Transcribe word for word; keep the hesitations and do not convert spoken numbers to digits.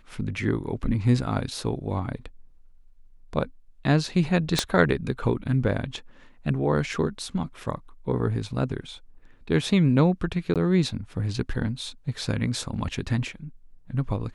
for the Jew, opening his eyes so wide. But as he had discarded the coat and badge, and wore a short smock frock over his leathers, there seemed no particular reason for his appearance exciting so much attention in a public